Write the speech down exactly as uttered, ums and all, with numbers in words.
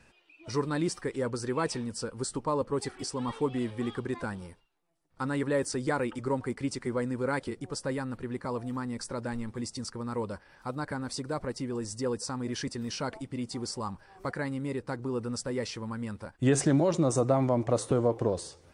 Журналистка и обозревательница выступала против исламофобии в Великобритании. Она является ярой и громкой критикой войны в Ираке и постоянно привлекала внимание к страданиям палестинского народа, однако она всегда противилась сделать самый решительный шаг и перейти в ислам. По крайней мере, так было до настоящего момента. Если можно, задам вам простой вопрос.